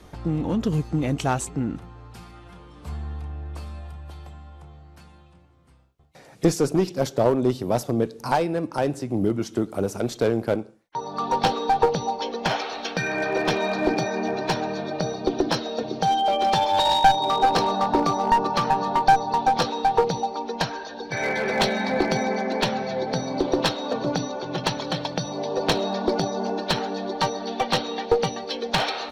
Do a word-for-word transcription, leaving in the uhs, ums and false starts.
und Rücken entlasten. Ist es nicht erstaunlich, was man mit einem einzigen Möbelstück alles anstellen kann?